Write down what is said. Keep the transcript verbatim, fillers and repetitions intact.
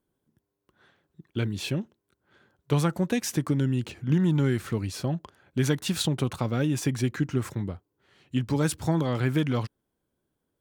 La mission ? Dans un contexte économique lumineux et florissant, les actifs sont au travail et s'exécutent le front bas. Ils pourraient se prendre à rêver de leur